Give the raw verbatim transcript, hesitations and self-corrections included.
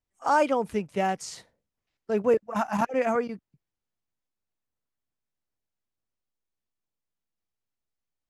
I don't think that's like, wait, how, how, do, how are you?